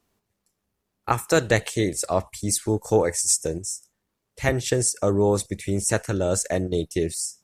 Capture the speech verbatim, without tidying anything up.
After decades of peaceful coexistence, tensions arose between settlers and natives.